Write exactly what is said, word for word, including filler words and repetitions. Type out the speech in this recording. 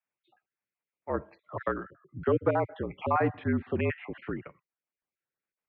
or, or go back to apply to financial freedom.